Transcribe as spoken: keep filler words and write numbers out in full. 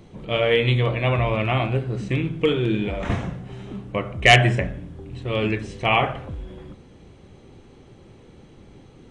இன்றைக்கி என்ன பண்ண போகிறேன்னா வந்து simple gate design. So let's start.